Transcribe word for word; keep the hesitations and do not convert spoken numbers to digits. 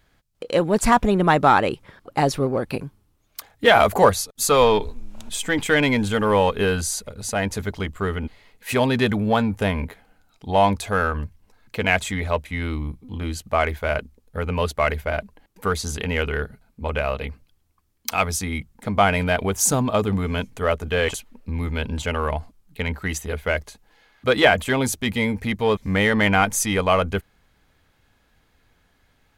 What's happening to my body as we're working? Yeah, of course. So strength training in general is scientifically proven. If you only did one thing long-term, can actually help you lose body fat or the most body fat versus any other modality. Obviously, combining that with some other movement throughout the day, just movement in general, can increase the effect. But yeah, generally speaking, people may or may not see a lot of different